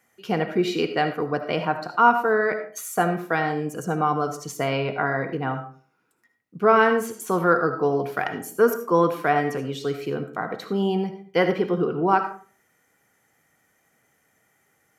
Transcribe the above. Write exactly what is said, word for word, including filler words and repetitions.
can appreciate them for what they have to offer. Some friends, as my mom loves to say, are, you know, bronze, silver, or gold friends. Those gold friends are usually few and far between. They're the people who would walk